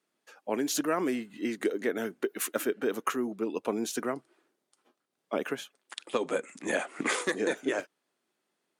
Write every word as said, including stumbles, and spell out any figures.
on Instagram. He, he's getting a bit, a bit of a crew built up on Instagram. Right, Chris? A little bit, yeah. yeah. yeah.